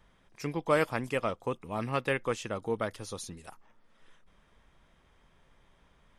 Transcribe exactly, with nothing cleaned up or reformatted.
중국과의 관계가 곧 완화될 것이라고 밝혔었습니다.